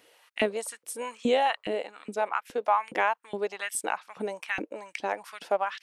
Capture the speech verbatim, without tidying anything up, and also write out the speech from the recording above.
Äh, wir sitzen hier, äh, in unserem Apfelbaumgarten, wo wir die letzten acht Wochen in Kärnten in Klagenfurt verbracht